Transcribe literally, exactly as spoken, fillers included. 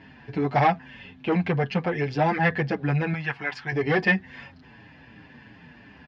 तो कहा कि उनके बच्चों पर इल्ज़ाम है कि जब लंदन में ये फ्लैट्स खरीदे गए थे